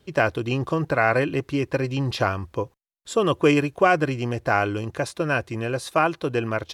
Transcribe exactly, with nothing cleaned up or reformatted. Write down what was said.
capitato di incontrare le pietre d'inciampo. Sono quei riquadri di metallo incastonati nell'asfalto del marciapiede